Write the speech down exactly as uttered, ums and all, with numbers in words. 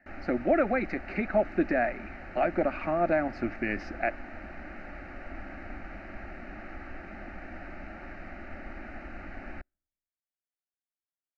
So what a way to kick off the day. I've got a hard out of this at